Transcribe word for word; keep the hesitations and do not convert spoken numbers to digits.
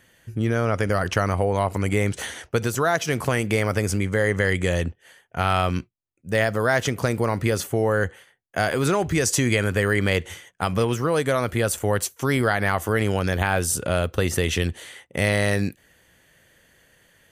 you know, and I think they're like trying to hold off on the games. But this Ratchet and Clank game, I think is gonna be very, very good. Um, they have a Ratchet and Clank one on P S four. Uh, it was an old P S two game that they remade, um, but it was really good on the P S four. It's free right now for anyone that has a PlayStation. And